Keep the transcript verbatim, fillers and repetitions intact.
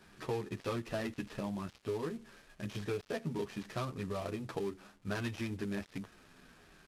called It's Okay to Tell My Story, and she's got a second book she's currently writing called Managing Domestic.